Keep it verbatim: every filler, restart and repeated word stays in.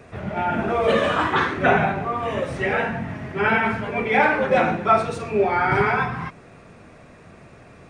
Nah, terus, nah, terus ya. Nah, kemudian udah basuh semua.